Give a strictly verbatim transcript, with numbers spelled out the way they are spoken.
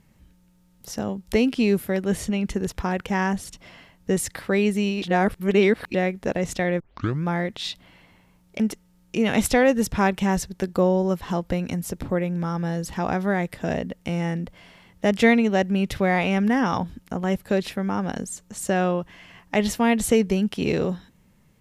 So thank you for listening to this podcast, this crazy project that I started in March. And, you know, I started this podcast with the goal of helping and supporting mamas however I could. And that journey led me to where I am now, a life coach for mamas. So I just wanted to say thank you.